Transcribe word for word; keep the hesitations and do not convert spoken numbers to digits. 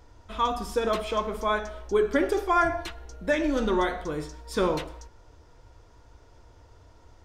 how to set up Shopify with Printify, then you're in the right place. So